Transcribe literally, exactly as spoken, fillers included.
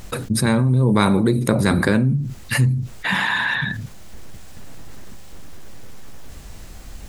Không sao, nếu mà vào mục đích tập giảm cân.